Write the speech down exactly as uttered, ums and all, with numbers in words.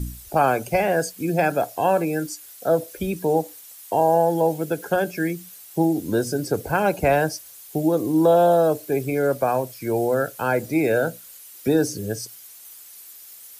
podcast, you have an audience of people all over the country who listen to podcasts who would love to hear about your idea, business,